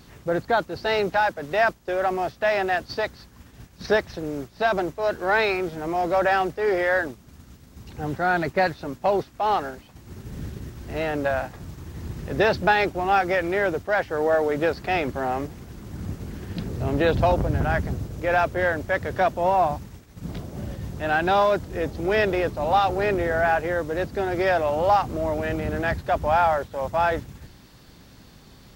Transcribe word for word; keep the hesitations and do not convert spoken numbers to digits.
but it's got the same type of depth to it. I'm going to stay in that six, six and seven foot range, and I'm going to go down through here, and I'm trying to catch some post spawners. And uh, this bank will not get near the pressure where we just came from. So I'm just hoping that I can get up here and pick a couple off. And I know it's, it's windy, it's a lot windier out here, but it's going to get a lot more windy in the next couple hours. So if I